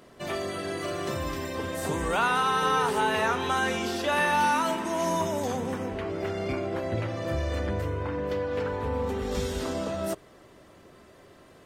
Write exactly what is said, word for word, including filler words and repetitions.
Furaha ya maisha yangu.